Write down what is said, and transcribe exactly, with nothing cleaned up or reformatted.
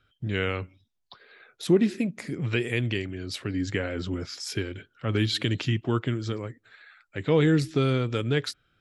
Yeah. So what do you think the end game is for these guys with Sid? Are they just going to keep working? Is it like, like, oh, here's the the next